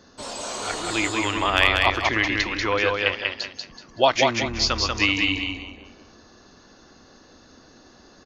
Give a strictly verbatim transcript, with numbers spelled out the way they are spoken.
really ruin my opportunity to enjoy it. And watching some of the